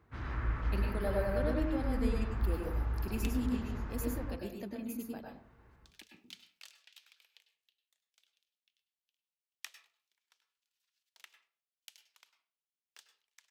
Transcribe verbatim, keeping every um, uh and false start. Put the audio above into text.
El colaborador habitual de David Guetta, Chris Smith, es el vocalista principal.